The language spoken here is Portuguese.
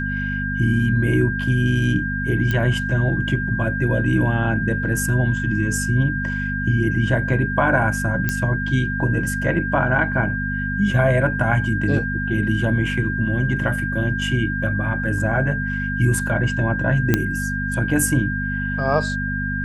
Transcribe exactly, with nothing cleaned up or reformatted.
E meio que eles já estão, tipo, bateu ali uma depressão, vamos dizer assim, e eles já querem parar, sabe? Só que quando eles querem parar, cara, já era tarde, entendeu? Hum. Porque eles já mexeram com um monte de traficante da barra pesada e os caras estão atrás deles. Só que assim, Ah,